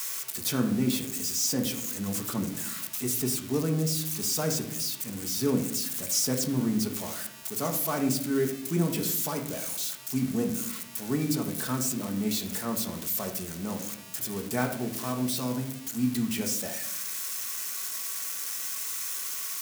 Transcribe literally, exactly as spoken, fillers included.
Determination is essential in overcoming them. It's this willingness, decisiveness, and resilience that sets Marines apart. With our fighting spirit, we don't just fight battles, we win them. Marines are the constant our nation counts on to fight the unknown. Through adaptable problem solving, we do just that.